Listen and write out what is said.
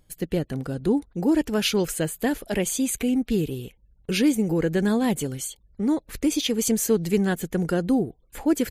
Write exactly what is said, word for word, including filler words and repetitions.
В девяносто пятом году город вошел в состав Российской империи. Жизнь города наладилась, но в тысяча восемьсот двенадцатом году в ходе